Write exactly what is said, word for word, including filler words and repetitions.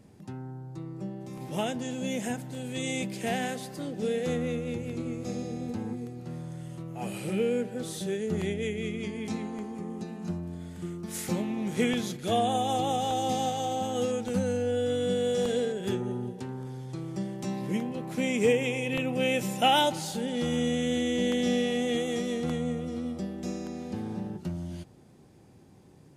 Why did we have to be cast away? I heard her say, from his garden we were created without sin.